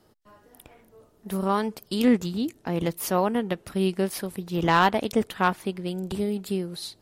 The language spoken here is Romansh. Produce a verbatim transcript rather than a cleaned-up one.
Duront il di ei la zona da Prigal survigilada ed il trafic vegn dirigius.